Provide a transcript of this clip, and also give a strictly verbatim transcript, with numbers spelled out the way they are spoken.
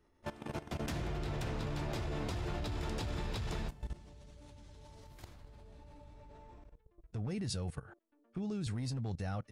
The wait is over. Hulu's Reasonable Doubt